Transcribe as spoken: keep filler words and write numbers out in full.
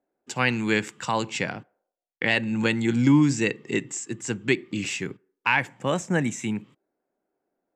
twined with culture. And when you lose it, it's it's a big issue. I've personally seen